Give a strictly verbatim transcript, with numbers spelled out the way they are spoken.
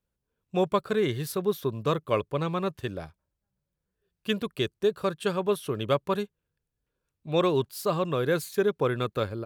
ମୋ ପାଖରେ ଏହିସବୁ ସୁନ୍ଦର କଳ୍ପନାମାନ ଥିଲା, କିନ୍ତୁ କେତେ ଖର୍ଚ୍ଚ ହେବ ଶୁଣିବା ପରେ ମୋର ଉତ୍ସାହ ନୈରାଶ୍ୟରେ ପରିଣତ ହେଲା।